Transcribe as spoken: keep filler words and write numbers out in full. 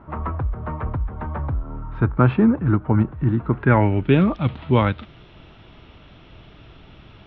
Cette machine est le premier hélicoptère européen à pouvoir être